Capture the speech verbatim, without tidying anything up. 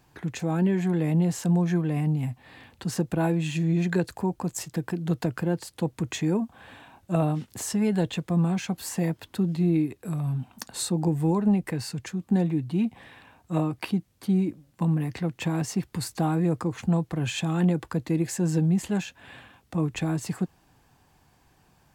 Vključevanje v življenje je samo življenje. To se pravi, živiš ga tako, kot si tak, do takrat to počel. Uh, seveda, če pa imaš ob sebi tudi uh, sogovornike, sočutne ljudi, uh, ki ti, bom rekla, včasih postavijo kakšno vprašanje, ob katerih se zamisliš, pa včasih